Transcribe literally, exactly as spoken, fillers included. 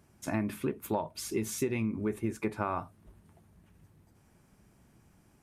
and flip-flops is sitting with his guitar.